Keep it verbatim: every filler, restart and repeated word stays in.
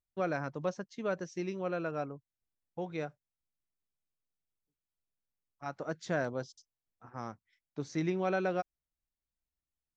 वाला है, हाँ, तो बस अच्छी बात है, सीलिंग वाला लगा लो, हो गया। हाँ तो अच्छा है बस। हाँ तो सीलिंग वाला लगा।